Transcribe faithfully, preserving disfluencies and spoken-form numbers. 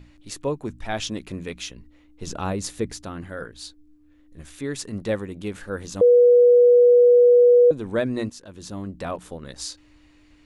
He spoke with passionate conviction, his eyes fixed on hers, in a fierce endeavor to give her his own, the remnants of his own doubtfulness.